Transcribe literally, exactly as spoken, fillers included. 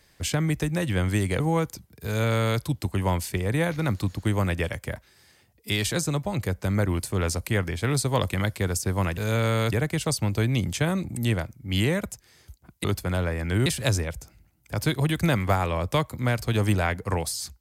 Semmit, egy negyven vége volt, tudtuk, hogy van férje, de nem tudtuk, hogy van-e gyereke. És ezen a banketten merült föl ez a kérdés. Először valaki megkérdezte, hogy van egy gyerek, és azt mondta, hogy nincsen. Nyilván miért? ötven elején ő, és ezért. Tehát, hogy ők nem vállaltak, mert hogy a világ rossz.